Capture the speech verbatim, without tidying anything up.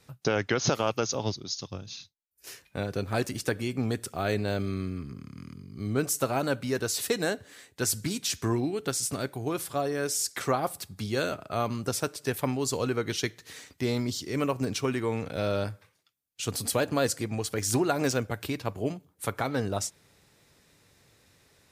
Der Gösser-Radler ist auch aus Österreich. Äh, dann halte ich dagegen mit einem Münsteraner Bier, das Finne, das Beach Brew, das ist ein alkoholfreies Craft-Bier. Ähm, das hat der famose Oliver geschickt, dem ich immer noch eine Entschuldigung äh, schon zum zweiten Mal jetzt geben muss, weil ich so lange sein Paket hab rum vergammeln lassen.